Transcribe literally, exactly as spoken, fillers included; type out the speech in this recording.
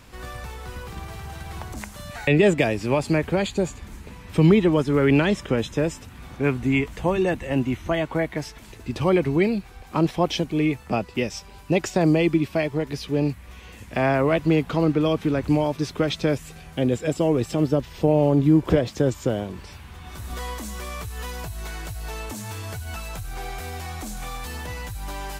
And yes guys, it was my crash test. For me that was a very nice crash test with the toilet and the firecrackers. The toilet win, unfortunately, but yes, next time maybe the firecrackers win. Uh, write me a comment below if you like more of this crash test, and as, as always, thumbs up for new crash tests. And